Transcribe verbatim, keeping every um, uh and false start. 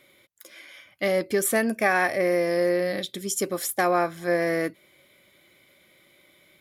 Piosenka y, rzeczywiście powstała w